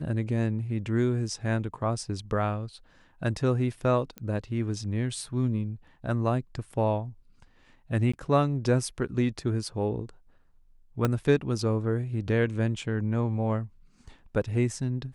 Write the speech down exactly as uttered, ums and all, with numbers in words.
and again he drew his hand across his brows, until he felt that he was near swooning and like to fall, and he clung desperately to his hold. When the fit was over, he dared venture no more, but hastened